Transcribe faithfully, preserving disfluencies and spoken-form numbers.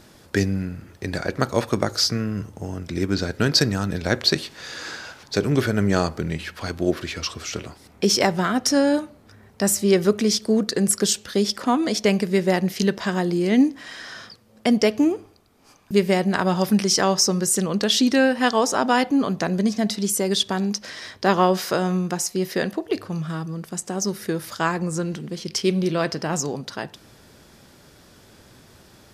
bin in der Altmark aufgewachsen und lebe seit neunzehn Jahren in Leipzig. Seit ungefähr einem Jahr bin ich freiberuflicher Schriftsteller. Ich erwarte, dass wir wirklich gut ins Gespräch kommen. Ich denke, wir werden viele Parallelen entdecken. Wir werden aber hoffentlich auch so ein bisschen Unterschiede herausarbeiten. Und dann bin ich natürlich sehr gespannt darauf, was wir für ein Publikum haben und was da so für Fragen sind und welche Themen die Leute da so umtreibt.